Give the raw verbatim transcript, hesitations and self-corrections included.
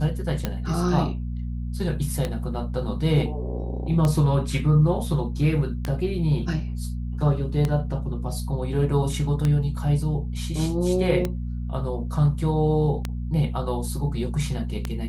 されてたじゃないですか。はい。それが一切なくなったので、今おー。その自分のそのゲームだけにはい。使う予定だったこのパソコンをいろいろ仕事用に改造し、おしして、ー。あの、環境をね、あの、すごく良くしなきゃいけない